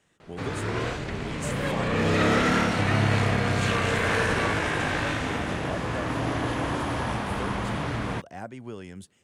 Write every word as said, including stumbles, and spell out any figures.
Well, this is Abby Williams